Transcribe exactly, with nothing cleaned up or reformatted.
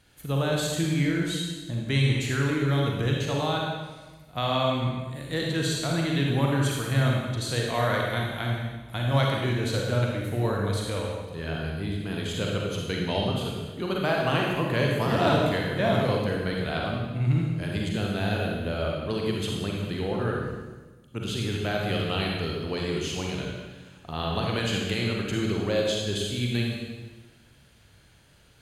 for the last two years and being a cheerleader on the bench a lot, um, it just, I think it did wonders for him to say, all right, I, I, I know I can do this. I've done it before, and let's go. Yeah, he's man, he stepped up at some big moments. And, you want me to bat ninth? Okay, fine, yeah. I don't care. Yeah. I'll go out there and make it happen. Mm-hmm. And he's done that and uh, really given some length to the order. Good to see his bat the other night, the, the way he was swinging it. Uh, like I mentioned, game number two, the Reds this evening.